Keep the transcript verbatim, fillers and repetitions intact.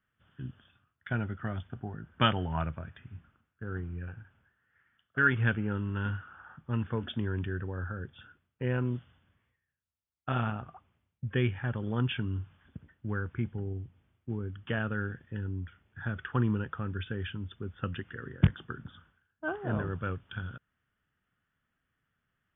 It's kind of across the board, but a lot of I T. Very, uh, very heavy on uh, on folks near and dear to our hearts. And uh, they had a luncheon where people would gather and have twenty-minute conversations with subject area experts. Oh. And there were about uh,